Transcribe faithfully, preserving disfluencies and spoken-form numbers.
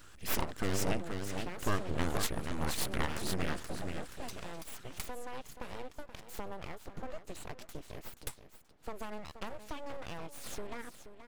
Il faut creuser pour überraschen muss Gras mehr. Sondern auch politisch aktiv ist. Von seinen Anfängen als Schüler